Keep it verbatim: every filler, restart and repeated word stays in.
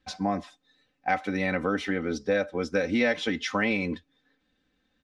month after the anniversary of his death was that he actually trained